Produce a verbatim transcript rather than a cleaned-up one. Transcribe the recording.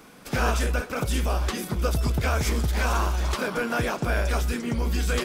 Jest jednak prawdziwa i zgubna w skutkach rzutka. Plebel na japę, każdy mi mówi, że